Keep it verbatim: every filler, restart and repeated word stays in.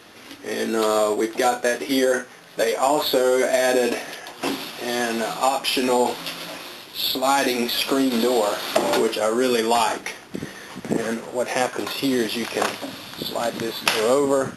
and uh, we've got that here. They also added an optional sliding screen door, which I really like. And what happens here is you can slide this door over,